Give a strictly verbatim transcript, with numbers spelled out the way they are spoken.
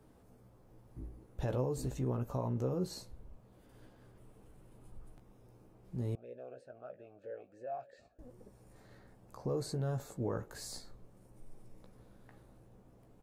petals, if you want to call them those. Now you may notice I'm not being very exact. Close enough works.